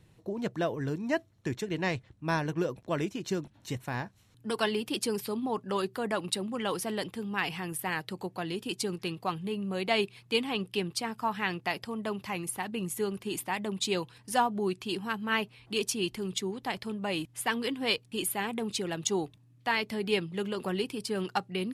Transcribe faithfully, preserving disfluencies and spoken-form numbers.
cũ nhập lậu lớn nhất từ trước đến nay mà lực lượng quản lý thị trường triệt phá. Đội quản lý thị trường số một, đội cơ động chống buôn lậu gian lận thương mại hàng giả thuộc Cục Quản lý Thị trường tỉnh Quảng Ninh mới đây tiến hành kiểm tra kho hàng tại thôn Đông Thành, xã Bình Dương, thị xã Đông Triều do Bùi Thị Hoa Mai, địa chỉ thường trú tại thôn bảy, xã Nguyễn Huệ, thị xã Đông Triều làm chủ. Tại thời điểm lực lượng quản lý thị trường ập đến